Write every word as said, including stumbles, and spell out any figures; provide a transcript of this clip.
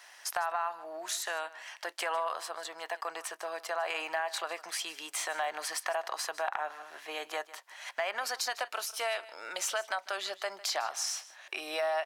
stává hůř, to tělo, samozřejmě ta kondice toho těla je jiná, člověk musí víc najednou se starat o sebe a vědět. Najednou začnete prostě myslet na to, že ten čas je